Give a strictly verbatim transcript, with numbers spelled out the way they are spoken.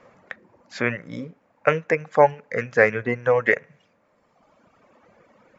Xuân Ý, Ân Tinh Phong and Zainuddin Nordin.